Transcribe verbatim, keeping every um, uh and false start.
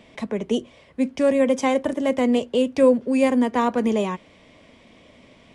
രേഖപ്പെടുത്തി. വിക്ടോറിയയുടെ ചരിത്രത്തിലെ തന്നെ ഏറ്റവും ഉയർന്ന താപനിലയാണ്.